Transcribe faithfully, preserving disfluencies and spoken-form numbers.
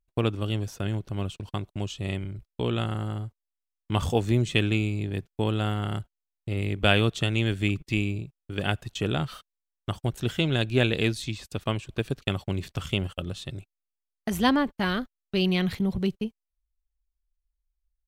כל הדברים ושמים אותם על השולחן כמו שהם, כל המחובים שלי ואת כל הבעיות שאני מביא איתי ואת את שלך, אנחנו מצליחים להגיע לאיזושהי שפה משותפת, כי אנחנו נפתחים אחד לשני. אז למה אתה בעניין חינוך ביתי?